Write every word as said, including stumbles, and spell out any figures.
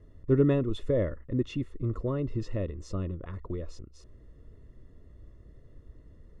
Their demand was fair, and the chief inclined his head in sign of acquiescence.